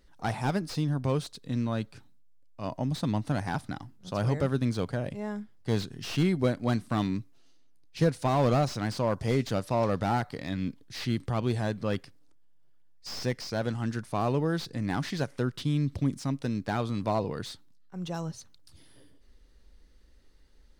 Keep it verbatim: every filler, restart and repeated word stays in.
I haven't seen her post in like uh, almost a month and a half now. That's so I weird. hope everything's okay. Yeah. Because she went went from, she had followed us and I saw her page, so I followed her back, and she probably had like six, seven hundred followers, and now she's at thirteen point something thousand followers. I'm jealous.